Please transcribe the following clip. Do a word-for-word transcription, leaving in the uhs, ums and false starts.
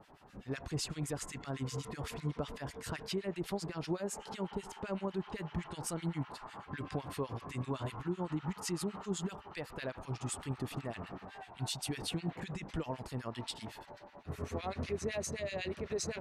La pression exercée par les visiteurs finit par faire craquer la défense gargeoise qui encaisse pas moins de quatre buts en cinq minutes. Le point fort des Noirs et Bleus en début de saison cause leur perte à l'approche du sprint final. Une situation que déplore l'entraîneur du Chief. Il faut incréser à l'équipe de